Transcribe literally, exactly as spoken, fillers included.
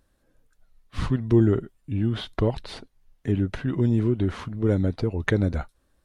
Football U Sports est le plus haut niveau de football amateur au Canada.